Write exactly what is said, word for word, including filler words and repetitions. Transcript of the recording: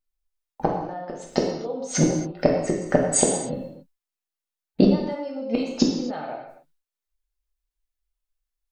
Однако с трудом сводит концы с концами. Я дам ему двести динаров.